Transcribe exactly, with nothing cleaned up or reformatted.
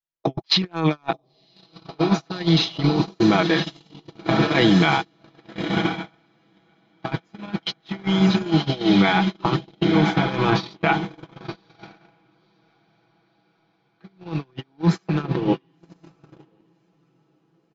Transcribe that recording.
こちらは防災下妻です。ただいま、竜巻注意情報が発表されました。雲の様子など